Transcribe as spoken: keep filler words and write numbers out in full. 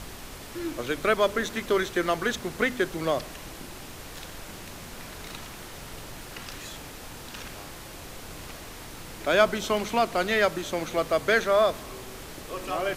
Als ik treba prišli, ktorí ste na blízku, príďte tu na. A ja by som šla, tá nie ja by som šla, tá beža. Ale